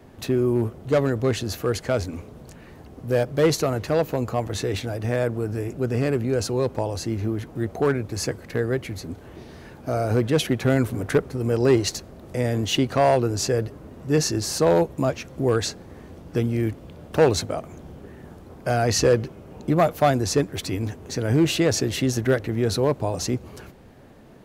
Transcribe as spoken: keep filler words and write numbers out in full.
to Governor Bush's first cousin that based on a telephone conversation I'd had with the, with the head of U S oil policy who reported to Secretary Richardson, uh, who had just returned from a trip to the Middle East, and she called and said, "This is so much worse than you told us about." And I said, "You might find this interesting." I said, "Who's she?" I said, "She's the director of U S oil policy."